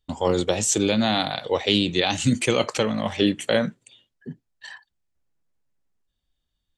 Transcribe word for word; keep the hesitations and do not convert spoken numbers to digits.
خالص بحس ان انا وحيد يعني كده اكتر من وحيد، فاهم؟